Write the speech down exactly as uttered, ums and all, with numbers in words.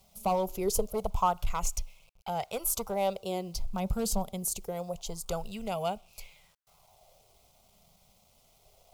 follow Fierce and Free the podcast uh, Instagram and my personal Instagram, which is Don't You Noah.